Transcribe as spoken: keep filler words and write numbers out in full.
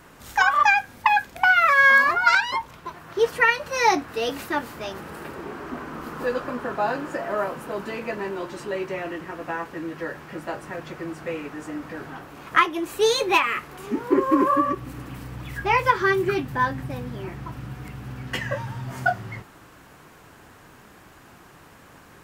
He's trying to dig something. They're looking for bugs, or else they'll dig and then they'll just lay down and have a bath in the dirt, because that's how chickens bathe, is in dirt. I can see that. There's a hundred bugs in here.